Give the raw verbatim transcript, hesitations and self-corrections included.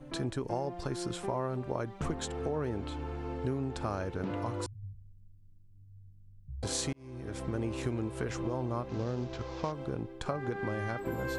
into all places far and wide, twixt Orient, noontide, and Occident. To see if many human fish will not learn to hug and tug at my happiness.